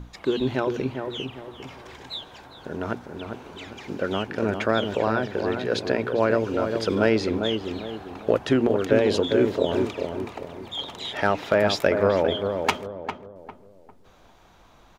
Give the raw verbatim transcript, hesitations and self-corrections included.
It's good and healthy. healthy, healthy. They're not, they're not, they're not going to try to fly because they just ain't quite old enough. It's amazing what two more days will do for them, how fast they grow.